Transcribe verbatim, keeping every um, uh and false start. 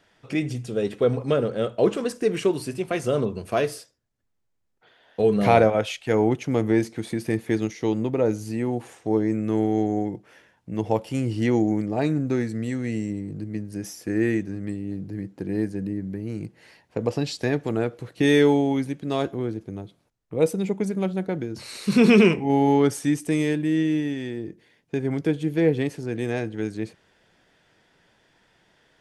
Acredito, velho. Tipo, é- mano, é- a última vez que teve show do System faz anos, não faz? Ou Cara, não? eu acho que a última vez que o System fez um show no Brasil foi no, no Rock in Rio, lá em dois mil e, dois mil e dezesseis, dois mil, dois mil e treze, ali, bem... Faz bastante tempo, né? Porque o Slipknot... O Slipknot... Agora você deixou com o Slipknot na cabeça. O System, ele teve muitas divergências ali, né? Divergências